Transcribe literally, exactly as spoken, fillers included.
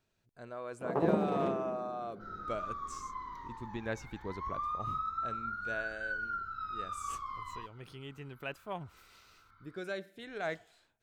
And I was like, yeah, but it would be nice if it was a platform. And then, yes. And so you're making it in the platform? Because I feel like